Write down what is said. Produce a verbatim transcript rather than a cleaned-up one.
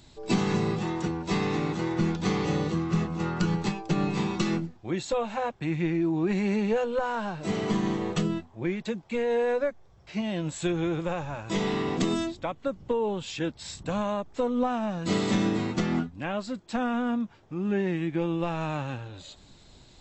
We're so happy we're alive. We together can survive. Stop the bullshit, stop the lies. Now's the time, legalize.